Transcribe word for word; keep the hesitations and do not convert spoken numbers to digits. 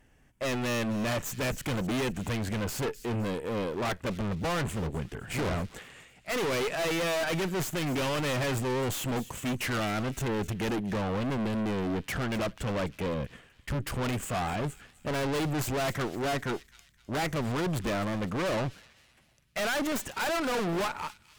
and then that's that's going to be it. The thing's going to sit in the uh, locked up in the barn for the winter. Sure. You know? Anyway, I uh, I get this thing going. It has the little smoke feature on it to to get it going, and then uh, you turn it up to like uh, two twenty-five. And I laid this rack of, rack of rack of ribs down on the grill, and I just I don't know what